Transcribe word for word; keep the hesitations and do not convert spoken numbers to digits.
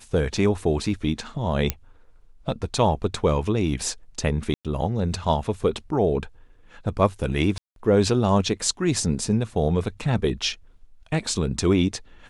thirty or forty feet high. At the top are twelve leaves, ten feet long and half a foot broad. Above the leaves grows a large excrescence in the form of a cabbage. Excellent to eat,